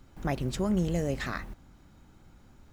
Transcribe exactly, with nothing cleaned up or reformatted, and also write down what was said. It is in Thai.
หมายถึงช่วงนี้เลยค่ะ